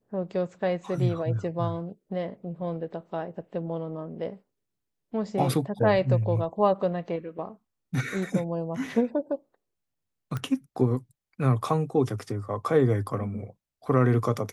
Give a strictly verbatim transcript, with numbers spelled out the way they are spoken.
東京スカイツはいリーは一はいはい。番ね、日本で高い建物なんで、もあ、しそっか。高いとこうん。が怖くなければいいと思います。あ、結構、なんか観光客というか、海外かうん。らも来られる方って